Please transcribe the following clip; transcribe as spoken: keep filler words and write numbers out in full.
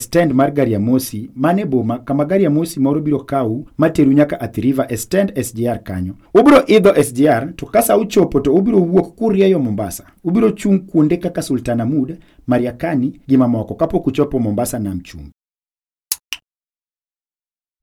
stand mar Gariamosi mane boma kama Gariamosi moro biro kawu materu nyaka Athi River e stand S G R kanyo. Ubiro idho S G R to kasa uchopo to ubiro wuok kurieyo Mombasa. Ubiro chung kuonde kaka Sultan Ahmud, Mariakani gi mamoko kapok uchopo Mombasa nam chumbi.